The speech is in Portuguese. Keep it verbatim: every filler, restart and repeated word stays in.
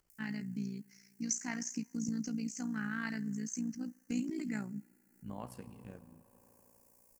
árabe, e os caras que cozinham também são árabes, assim, então é bem legal. Nossa, é,